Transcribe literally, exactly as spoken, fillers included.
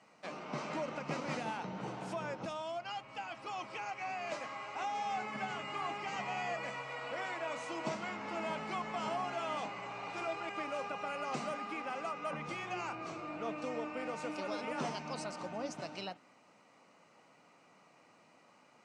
Corta carrera, Phaeton, atajó Hagen, atajó Hagen, era su momento en la Copa Oro, de los pelota para Loeb, lo liquida, Loeb lo liquida, no tuvo pero se fue a las cosas como esta que la...